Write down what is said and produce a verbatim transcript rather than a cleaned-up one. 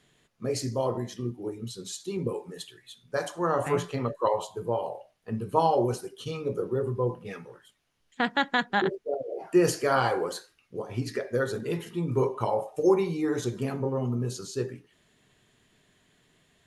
Macy Baldridge, Luke Williamson, Steamboat Mysteries. That's where I first came across Duvall. And Duvall was the king of the riverboat gamblers. this, guy, this guy was, well, he's got, there's an interesting book called forty years a Gambler on the Mississippi.